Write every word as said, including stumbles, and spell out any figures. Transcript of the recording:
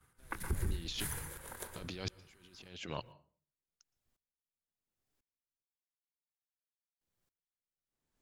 你是呃比较想学之前是吗？